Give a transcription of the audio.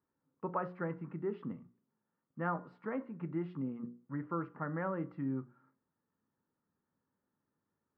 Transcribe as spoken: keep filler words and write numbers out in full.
but by strength and conditioning. Now, strength and conditioning refers primarily to